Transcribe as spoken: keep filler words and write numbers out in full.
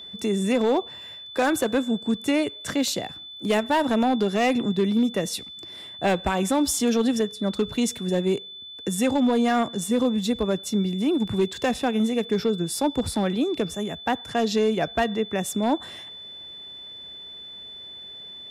coûter zéro, comme ça peut vous coûter très cher. Il n'y a pas vraiment de règles ou de limitations. Euh, par exemple, si aujourd'hui vous êtes une entreprise que vous avez zéro moyen, zéro budget pour votre team building, vous pouvez tout à fait organiser quelque chose de cent pour cent en ligne, comme ça il n'y a pas de trajet, il n'y a pas de déplacement.